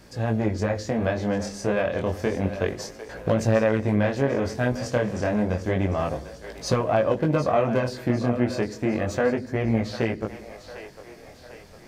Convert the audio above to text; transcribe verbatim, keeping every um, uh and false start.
To have the exact same measurements so that it'll fit in place. Once I had everything measured, it was time to start designing the three D model. So I opened up Autodesk Fusion three sixty and started creating a shape